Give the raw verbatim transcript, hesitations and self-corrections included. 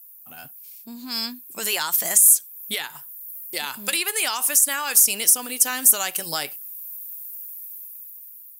Mm-hmm. Or The Office. Yeah. Yeah. Mm-hmm. But even The Office now, I've seen it so many times that I can, like,